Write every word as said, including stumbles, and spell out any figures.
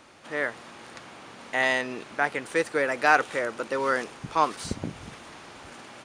pair. And back in fifth grade I got a pair, but they weren't pumps.